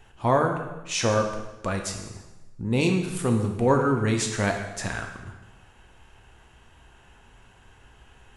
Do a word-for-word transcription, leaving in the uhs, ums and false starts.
Hard, sharp, biting. Named from the Border Racetrack town.